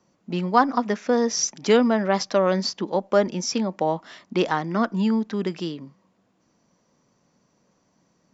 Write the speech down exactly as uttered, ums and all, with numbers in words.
Being one of the first German restaurants to open in Singapore, they are not new to the game.